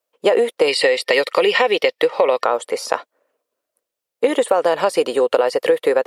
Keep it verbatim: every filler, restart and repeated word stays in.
ja yhteisöistä, jotka oli hävitetty holokaustissa. Yhdysvaltain hasidijuutalaiset ryhtyivät